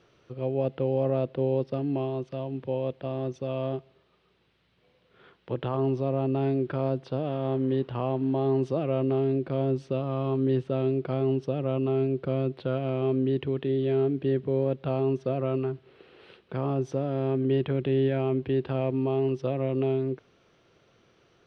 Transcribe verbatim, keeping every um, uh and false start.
ภะคะวะโตอะระหะโตสัมมาสัมพุทธัสสะพุทธังสรณังคัจฉามิธัมมังสรณังคัจฉามิสังฆังสรณังคัจฉามิทุติยัมปิพุทธังสรณังคัจฉามิทุติยัมปิธัมมังสรณัง